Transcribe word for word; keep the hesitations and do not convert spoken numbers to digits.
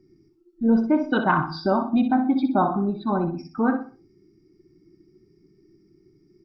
Lo stesso Tasso vi partecipò con i suoi discorsi